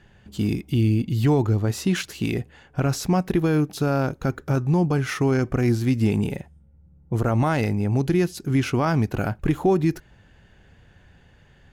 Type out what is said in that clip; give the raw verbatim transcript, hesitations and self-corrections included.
и Йога Васиштхи рассматриваются как одно большое произведение. В Рамаяне мудрец Вишвамитра приходит